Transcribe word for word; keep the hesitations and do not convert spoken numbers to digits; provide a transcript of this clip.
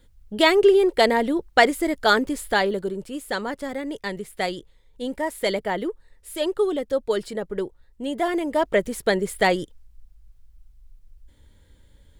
Ganglion కణాలు పరిసర కాంతి స్థాయిల గురించి సమాచారాన్ని అందిస్తాయి, ఇంకా శకలాలు, శంకువులతో పోల్చినప్పుడు నిదానంగా ప్రతిస్పందిస్తాయి.